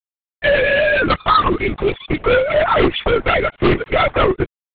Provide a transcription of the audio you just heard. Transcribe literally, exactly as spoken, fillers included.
En dan gaan we in principe uitstellen bijna twintig jaar dood.